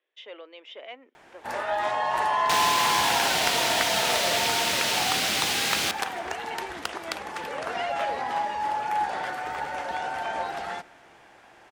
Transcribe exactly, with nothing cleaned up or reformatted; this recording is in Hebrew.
שאלונים שאין דבר.